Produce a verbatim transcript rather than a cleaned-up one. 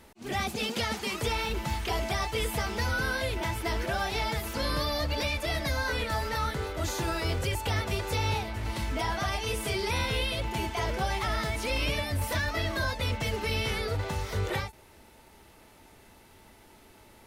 Праздник каждый день, когда ты со мной, нас накроет звук ледяной волной. Бушует дискотека, давай веселей, ты такой один, самый модный пингвин.